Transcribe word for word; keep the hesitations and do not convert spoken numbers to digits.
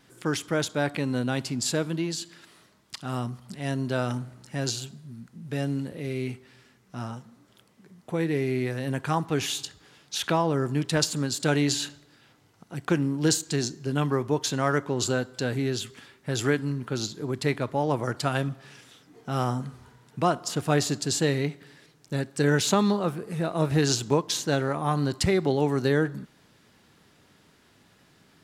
first pressed back in the nineteen seventies, um, and uh, has been a uh, quite a, an accomplished scholar of New Testament studies. I couldn't list his, the number of books and articles that uh, he has, has written because it would take up all of our time. Uh, but suffice it to say that there are some of, of his books that are on the table over there.